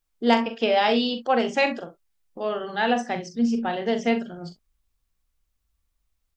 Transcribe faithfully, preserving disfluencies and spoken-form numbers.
la que queda ahí por el centro, por una de las calles principales del centro, ¿no?